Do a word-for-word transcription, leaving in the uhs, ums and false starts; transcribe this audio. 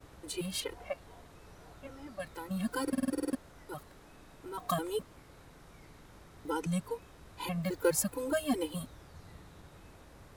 مجھے شک ہے کہ میں برطانیہ کا وقت مقامی تبادلے کو ہینڈل کر سکوں گا یا نہیں۔